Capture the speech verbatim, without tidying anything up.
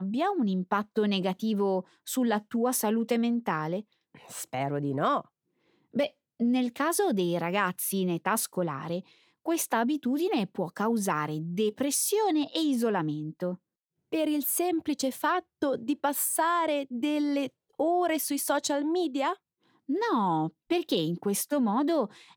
abbia un impatto negativo sulla tua salute mentale? Spero di no. Beh, nel caso dei ragazzi in età scolare, questa abitudine può causare depressione e isolamento. Per il semplice fatto di passare delle ore sui social media? No, perché in questo modo